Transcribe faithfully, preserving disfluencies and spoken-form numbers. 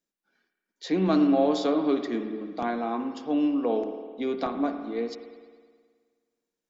請問我想去屯門大欖涌路要搭乜嘢車？